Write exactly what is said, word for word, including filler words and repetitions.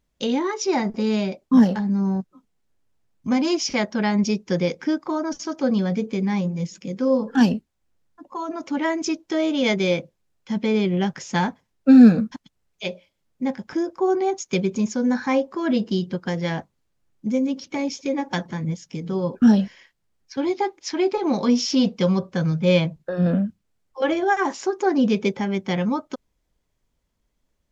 エアアジアで、はい。あの、マレーシアトランジットで空港の外には出てないんですけど、はい。空港のトランジットエリアで食べれるラクサうん。で、なんか空港のやつって別にそんなハイクオリティとかじゃ全然期待してなかったんですけど、はい。それだ、それでも美味しいって思ったので、うん。これは外に出て食べたらもっと